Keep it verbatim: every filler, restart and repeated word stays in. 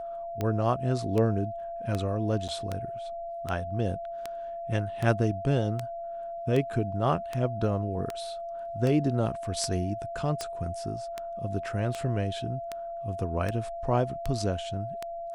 were not as learned as our legislators, I admit, and had they been, they could not have done worse. They did not foresee the consequences of the transformation of the right of private possession